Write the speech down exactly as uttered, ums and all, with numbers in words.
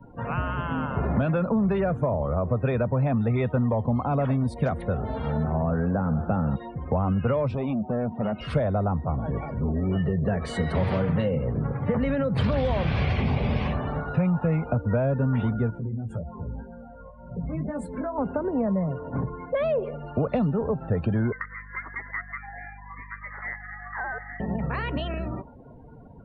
Men den onde Jafar har fått reda på hemligheten bakom Aladdins krafter. Han har lampan. Och han drar sig inte för att stjäla lampan. Jag tror det är dags att ta farväl. Det blir nog två om. Tänk dig att världen ligger för dina fötter. Du får inte ens prata med henne. Nej! Och ändå upptäcker du...